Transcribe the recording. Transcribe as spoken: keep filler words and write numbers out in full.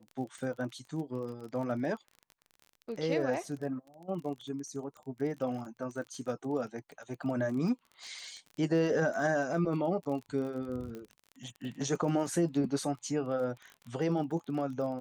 pour faire un petit tour, heu, dans la mer OK, et heu, ouais. soudainement, donc je me suis retrouvé dans dans un petit bateau avec avec mon ami et de heu, à un moment donc heu, j j je commençais de de sentir, heu, vraiment beaucoup de mal dans